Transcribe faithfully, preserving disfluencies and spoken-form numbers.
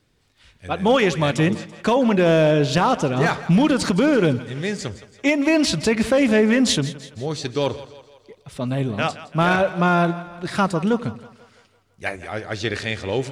Maar het mooie is, Martin, komende zaterdag ja. moet het gebeuren. In Winsum. In Winsum, tegen V V Winsum. Mooiste dorp. Van Nederland. Ja. Maar, ja. maar gaat dat lukken? Ja, als je er geen geloof